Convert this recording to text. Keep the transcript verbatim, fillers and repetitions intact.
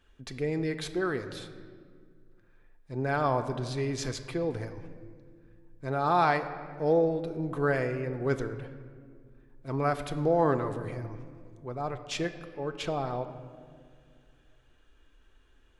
to gain the experience. And now the disease has killed him. And I, old and gray and withered, am left to mourn over him, without a chick or child.